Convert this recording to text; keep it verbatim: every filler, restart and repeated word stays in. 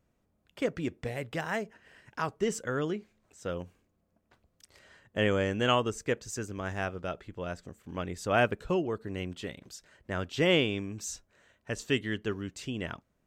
Can't be a bad guy out this early. So anyway, and then all the skepticism I have about people asking for money. So I have a coworker named James. Now, James has figured the routine out.